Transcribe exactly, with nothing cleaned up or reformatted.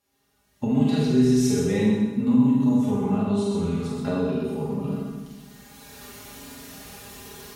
O muchas veces se ven no muy conformados con el resultado de la fórmula.